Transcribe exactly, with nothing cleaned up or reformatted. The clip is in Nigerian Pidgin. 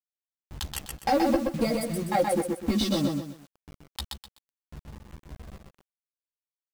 Everybody gets the right to education.